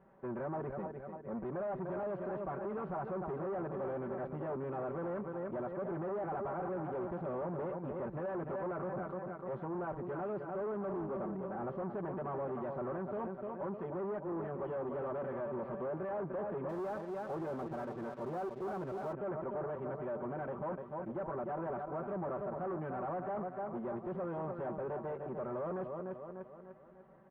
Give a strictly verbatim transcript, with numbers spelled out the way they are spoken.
El Real Madrid C. En primera de aficionados, tres partidos, a las once y media Atlético Leones de Castilla, Unión Adalbé B, y a las cuatro y media Galapagar B, Villaviciosa de Odón B, y tercera Electrocola Rozas. En segunda de aficionados, todo el domingo también. A las once Mentema Boadilla San Lorenzo, once y media Club Unión Collado Villado B, Recreativo Soto del Real, doce y media Hoyo de Manzanares en Escorial, una menos cuarto Electrocorbe Gimnástica de Colmenarejo, y ya por la tarde a las cuatro Morazarzal Unión Aravaca, Villaviciosa de Odón San Pedrete y Torrelodones.